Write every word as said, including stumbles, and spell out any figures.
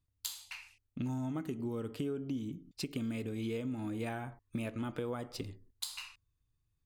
Ng'or ma kiguro ki odi ci kimedo iye moo yaa mit ma pe wacci.